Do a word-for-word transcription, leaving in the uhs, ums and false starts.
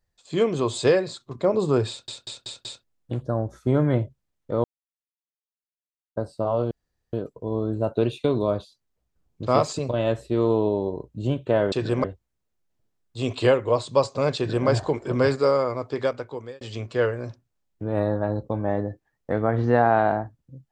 Filmes ou séries? Qualquer um dos dois. Então, filme, eu, é só os atores que eu gosto. Não sei Ah, se tu sim. conhece o Jim Carrey. Ele é mais... Jim Carrey, gosto bastante. Ele é mais, com... é mais da... na pegada da comédia, Jim Carrey, né? É, mais comédia. Eu gosto da.